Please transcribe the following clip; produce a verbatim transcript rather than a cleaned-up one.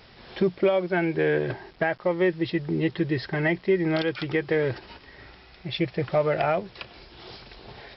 two plugs on the back of it which you need to disconnect it in order to get the shifter cover out.